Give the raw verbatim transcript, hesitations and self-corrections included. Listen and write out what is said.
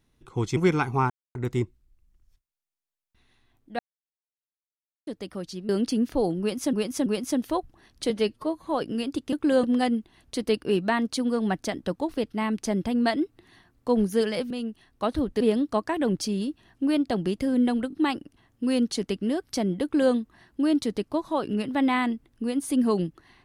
Hồ Chí Minh Lại Hoa đưa tin. Chủ tịch Hồ Chí Minh, Chính phủ Nguyễn Xuân Nguyễn Xuân Nguyễn Xuân Phúc, Chủ tịch Quốc hội Nguyễn Thị Kim Lương Ngân, Chủ tịch Ủy ban Trung ương Mặt trận Tổ quốc Việt Nam Trần Thanh Mẫn. Cùng dự lễ minh có Thủ tướng, có các đồng chí nguyên Tổng Bí thư Nông Đức Mạnh, nguyên Chủ tịch nước Trần Đức Lương, nguyên Chủ tịch Quốc hội Nguyễn Văn An, Nguyễn Sinh Hùng,